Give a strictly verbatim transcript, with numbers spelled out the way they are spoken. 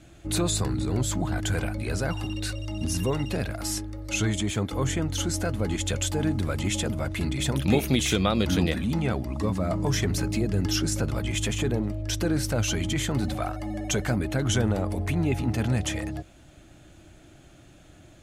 Co sądzą słuchacze Radia Zachód? Dzwoń teraz. sześćdziesiąt osiem trzysta dwadzieścia cztery dwadzieścia dwa pięćdziesiąt pięć. Mów mi, czy mamy, czy nie. Linia ulgowa osiemset jeden trzysta dwadzieścia siedem czterysta sześćdziesiąt dwa. Czekamy także na opinie w internecie.